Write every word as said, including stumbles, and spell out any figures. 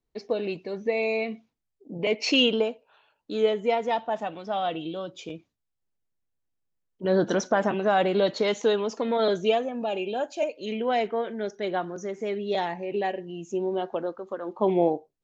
los pueblitos de, de Chile y desde allá pasamos a Bariloche. Nosotros pasamos a Bariloche, estuvimos como dos días en Bariloche y luego nos pegamos ese viaje larguísimo, me acuerdo que fueron como